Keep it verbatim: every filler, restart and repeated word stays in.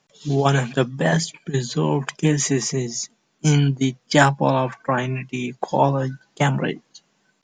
One of the best preserved cases is in the chapel of Trinity College, Cambridge.